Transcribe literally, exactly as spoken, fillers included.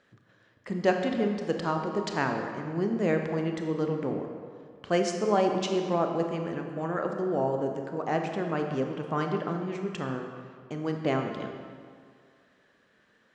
conducted him to the top of the tower, and when there pointed to a little door, placed the light which he had brought with him in a corner of the wall, that the coadjutor might be able to find it on his return, and went down again.